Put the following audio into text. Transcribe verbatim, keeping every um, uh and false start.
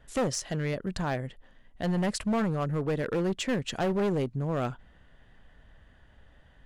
This Henriette retired, and the next morning on her way to early church I waylaid Nora.